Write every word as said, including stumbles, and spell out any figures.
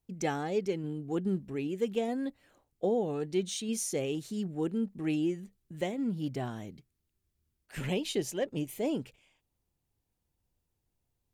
died and wouldn't breathe again? Or did she say he wouldn't breathe, then he died? Gracious, let me think.